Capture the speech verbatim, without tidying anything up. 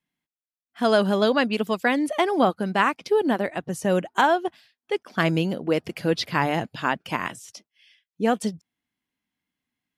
Hello, hello, my beautiful friends, and welcome back to another episode of the Climbing with Coach Kaya podcast. Y'all, today